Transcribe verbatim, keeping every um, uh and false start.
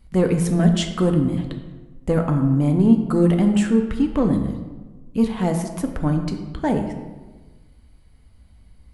There is much good in it. There are many good and true people in it. It has its appointed place.